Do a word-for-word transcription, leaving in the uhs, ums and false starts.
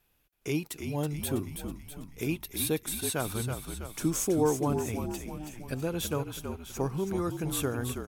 eight one two, eight six seven, two four one eight and let us know for whom you are concerned